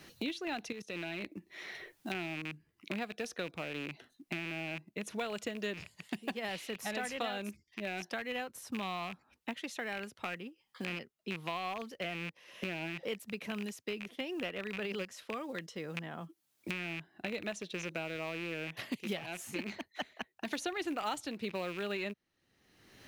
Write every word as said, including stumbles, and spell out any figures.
usually on Tuesday night. Um, we have a disco party, and uh, it's well attended. Yes, it started and it's fun. Out, yeah. started out small. Actually started out as a party, and then it evolved, and yeah. it's become this big thing that everybody looks forward to now. Yeah, I get messages about it all year. Yes. Asking. And for some reason, the Austin people are really into